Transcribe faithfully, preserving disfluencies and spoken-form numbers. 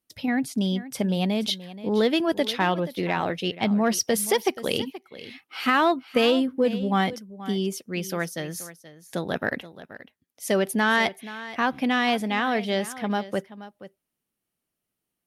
parents need to manage living with a child with food allergy, and more specifically, how they would want these resources delivered. So it's not, how can I as an allergist come up with